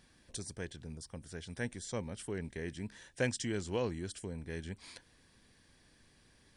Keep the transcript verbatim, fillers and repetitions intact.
participated in this conversation. Thank you so much for engaging. Thanks to you as well, Joost, for engaging.